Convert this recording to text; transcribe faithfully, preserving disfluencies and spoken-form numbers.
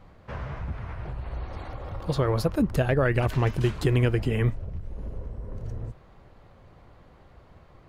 Oh, sorry, was that the dagger I got from like the beginning of the game?